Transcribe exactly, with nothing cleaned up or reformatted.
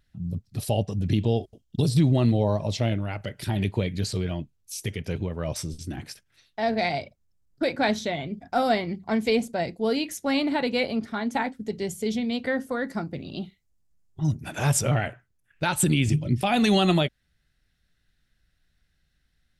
the, the fault of the people. Let's do one more. I'll try and wrap it kind of quick just so we don't stick it to whoever else is next. Okay. Quick question. Owen on Facebook, will you explain how to get in contact with the decision maker for a company? Oh, that's all right. That's an easy one. Finally one I'm like,